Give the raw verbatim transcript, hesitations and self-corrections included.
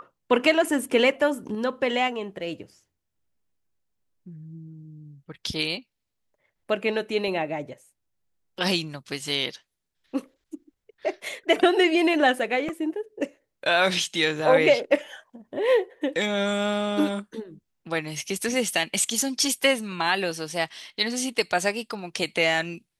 ¿Por qué los esqueletos no pelean entre ellos? Mm, ¿Por qué? Porque no tienen agallas. Ay, no puede ser. ¿De dónde vienen las agallas, entonces? Ay, Dios, a ver. Ok. Ah, bueno, es que estos están, es que son chistes malos, o sea, yo no sé si te pasa que como que te dan